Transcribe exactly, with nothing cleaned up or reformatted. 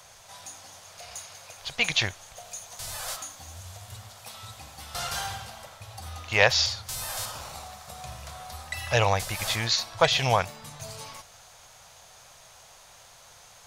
It's a Pikachu. Yes. I don't like Pikachus. Question one.